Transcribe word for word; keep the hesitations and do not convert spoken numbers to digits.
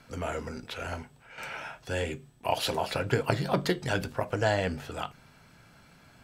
at the moment. Um, the ocelot, I, do, I, I didn't know the proper name for that.